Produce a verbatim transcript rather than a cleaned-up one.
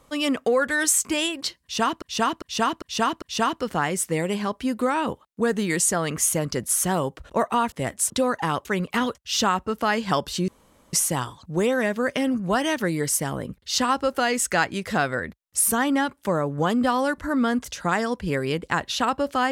million orders stage? Shop, shop, shop, shop. Shopify's there to help you grow. Whether you're selling scented soap or outfits, door out, bring out, Shopify helps you sell. Wherever and whatever you're selling, Shopify's got you covered. Sign up for a one dollar per month trial period at Shopify